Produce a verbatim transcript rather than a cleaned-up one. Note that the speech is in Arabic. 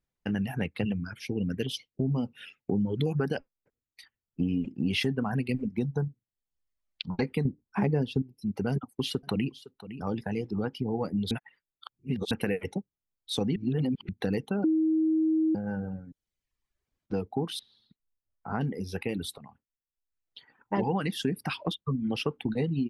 إن إحنا نتكلم معاه في شغل مدارس حكومة، والموضوع بدأ ي- يشد معانا جامد جدا. لكن حاجة شدت انتباهنا في وسط الطريق هقول لك عليها دلوقتي، هو إن ثلاثة صديق لنا الثلاثة ده كورس عن الذكاء الاصطناعي، حلو. وهو نفسه يفتح أصلا نشاط تجاري